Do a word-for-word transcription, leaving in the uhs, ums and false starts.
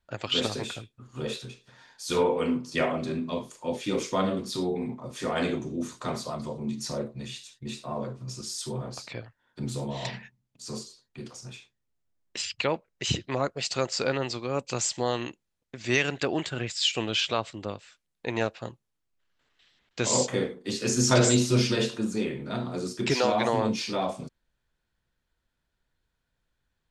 einfach schlafen kann. Richtig, richtig. So, und ja, und in, auf, auf hier auf Spanien bezogen, für einige Berufe kannst du einfach um die Zeit nicht, nicht arbeiten. Es ist zu heiß. Okay. Im Sommer ist das, geht das nicht. Ich glaube, ich mag mich daran zu erinnern sogar, dass man während der Unterrichtsstunde schlafen darf in Japan. Das, Okay, ich, es ist halt das, nicht so schlecht gesehen, ne? Also es gibt genau, Schlafen genau. und Schlafen.